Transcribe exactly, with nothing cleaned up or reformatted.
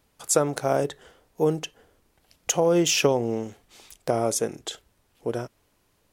Achtsamkeit und Täuschung da sind, oder